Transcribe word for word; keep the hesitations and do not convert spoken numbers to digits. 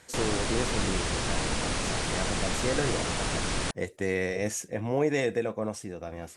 Su, tiene sus límites, o sea, cuando se llega hasta el cielo y bueno, hasta acá. Este, es, es muy de, de lo conocido también.